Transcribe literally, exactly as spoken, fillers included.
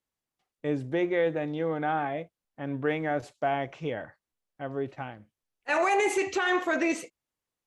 is bigger than you and I and bring us back here every time. And when is it time for this